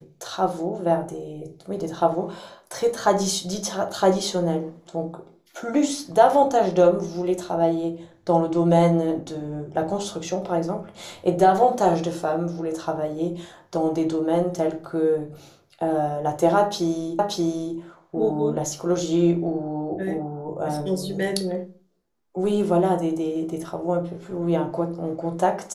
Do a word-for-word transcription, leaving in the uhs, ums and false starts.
travaux, vers des, oui, des travaux très tradi- dits tra- traditionnels. Donc, plus, davantage d'hommes voulaient travailler dans le domaine de la construction, par exemple, et davantage de femmes voulaient travailler dans des domaines tels que euh, la thérapie, thérapie ou mmh. la psychologie, ou... Ouais. ou euh, les sciences humaines, ouais. Oui, voilà, des, des, des travaux un peu plus, oui, en contact